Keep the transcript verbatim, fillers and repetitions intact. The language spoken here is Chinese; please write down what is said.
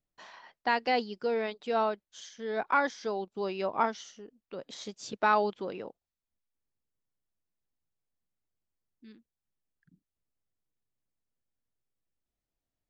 大概一个人就要吃二十欧左右，二十，对，十七八欧左右。嗯。